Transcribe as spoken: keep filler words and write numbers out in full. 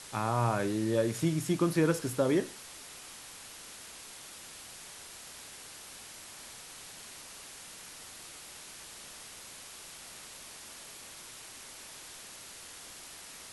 Ah, y, y sí, sí consideras que está bien.